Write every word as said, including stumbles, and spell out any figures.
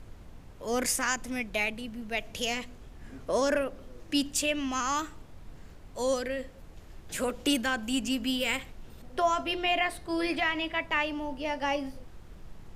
और साथ में डैडी भी बैठे हैं और पीछे माँ और छोटी दादी जी भी है। तो अभी मेरा स्कूल जाने का टाइम हो गया गाइस।